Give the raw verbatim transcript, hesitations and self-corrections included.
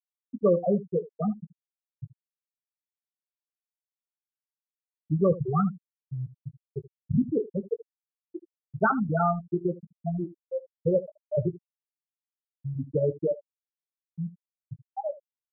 equals I equals one. Equals one. Jump down to the